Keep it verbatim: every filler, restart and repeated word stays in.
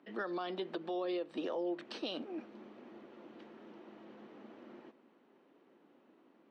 It reminded the boy of the old king.